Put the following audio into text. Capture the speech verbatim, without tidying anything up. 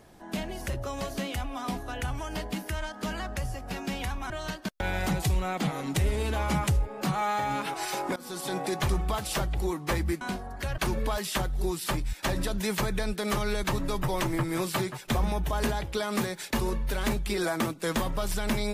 Que ni sé cómo se llama, ojalá monetizara todas las veces que me llama. Es una bandera, ah, me hace sentir Tupac Shakur, baby. Tupac Jacuzzi, ella es diferente, no le gusto por mi music. Vamos pa' la clande, tú tranquila, no te va a pasar ningún.